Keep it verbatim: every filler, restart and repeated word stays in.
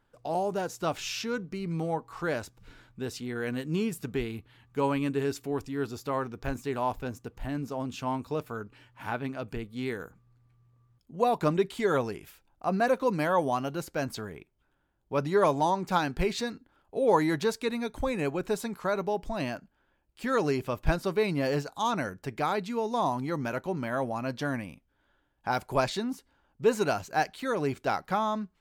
All that stuff should be more crisp this year, and it needs to be going into his fourth year as a starter. The Penn State offense depends on Sean Clifford having a big year. Welcome to Curaleaf, a medical marijuana dispensary. Whether you're a longtime patient or you're just getting acquainted with this incredible plant, Curaleaf of Pennsylvania is honored to guide you along your medical marijuana journey. Have questions? Visit us at curaleaf dot com